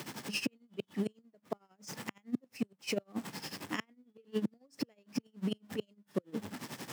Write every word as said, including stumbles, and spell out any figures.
between the past and the future and will most likely be painful.